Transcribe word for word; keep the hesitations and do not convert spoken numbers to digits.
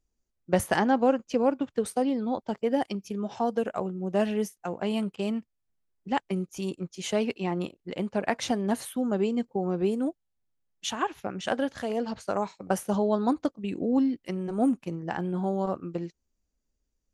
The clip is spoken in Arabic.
بس انا برضه انت برضه بتوصلي لنقطة كده، انت المحاضر او المدرس او ايا كان، لا انت انت شايف يعني الانتر اكشن نفسه ما بينك وما بينه. مش عارفة، مش قادرة اتخيلها بصراحة، بس هو المنطق بيقول ان ممكن، لان هو